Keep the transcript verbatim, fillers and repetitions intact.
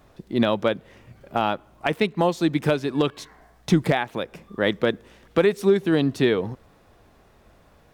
you know, but uh, I think mostly because it looked too Catholic, right? But, but it's Lutheran too.